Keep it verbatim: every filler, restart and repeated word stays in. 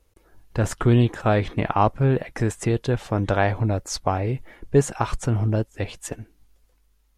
Das Königreich Neapel existierte von dreihundertzwei bis achtzehnhundertsechzehn.